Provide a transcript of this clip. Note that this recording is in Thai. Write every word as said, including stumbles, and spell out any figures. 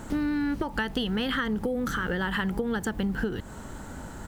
อืมปกติไม่ทานกุ้งค่ะเวลาทานกุ้งแล้วจะเป็นผื่น